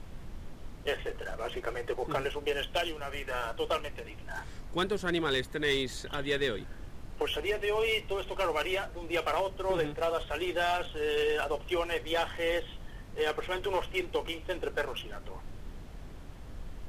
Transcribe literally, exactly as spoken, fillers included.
etcétera. Básicamente buscarles un bienestar y una vida totalmente digna. ¿Cuántos animales tenéis a día de hoy? Pues a día de hoy todo esto, claro, varía de un día para otro, uh-huh. de entradas, salidas, eh, adopciones, viajes, eh, aproximadamente unos ciento quince entre perros y gatos.